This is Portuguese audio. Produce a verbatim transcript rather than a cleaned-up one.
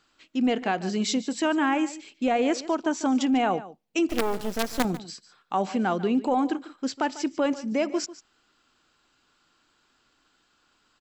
e mercados institucionais e a exportação de mel, entre outros assuntos. Ao final do encontro, os participantes degustaram